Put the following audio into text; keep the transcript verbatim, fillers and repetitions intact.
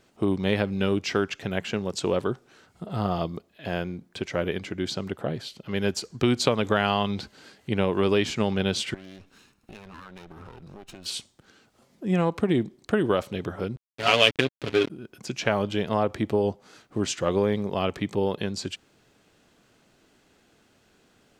who may have no church connection whatsoever, um, and to try to introduce them to Christ. I mean, it's boots on the ground, you know, relational ministry in our neighborhood, which is, you know, a pretty, pretty rough neighborhood. I like it, but it, it's a challenging, a lot of people who are struggling, a lot of people in situations.